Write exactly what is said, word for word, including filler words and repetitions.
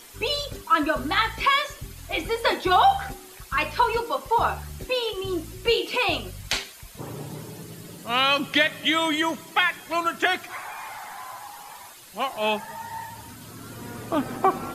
B on your math test? Is this a joke? I told you before, B means beating. I'll get you, you fat lunatic! Uh-oh.